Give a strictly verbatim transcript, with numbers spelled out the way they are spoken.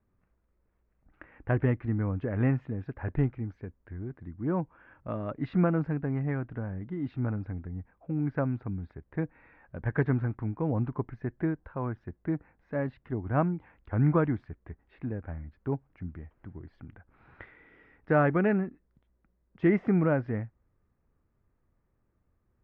달팽이 크림의 원조 엘렌실에서 달팽이 크림 세트 드리고요. 어, 이십만 원 상당의 헤어 드라이기, 이십만 원 상당의 홍삼 선물 세트, 백화점 상품권 원두커피 세트, 타월 세트, 쌀 십 킬로그램, 견과류 세트, 실내 방향지도 준비해 두고 있습니다. 자, 이번에는 제이슨 무라즈의